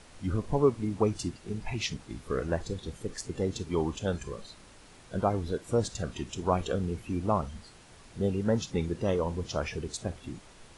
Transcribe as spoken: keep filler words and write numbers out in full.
You have probably waited impatiently for a letter to fix the date of your return to us, and I was at first tempted to write only a few lines, merely mentioning the day on which I should expect you.